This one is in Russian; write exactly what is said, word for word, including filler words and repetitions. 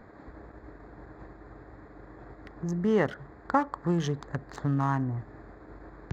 сбер как выжить от цунами